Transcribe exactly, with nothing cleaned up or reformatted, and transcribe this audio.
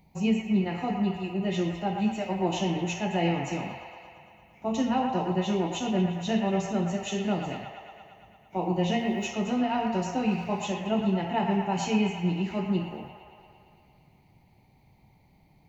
Z jezdni na chodnik i uderzył w tablicę ogłoszeń, uszkadzając ją. Po czym auto uderzyło przodem w drzewo rosnące przy drodze. Po uderzeniu uszkodzone auto stoi w poprzek drogi na prawym pasie jezdni i chodniku.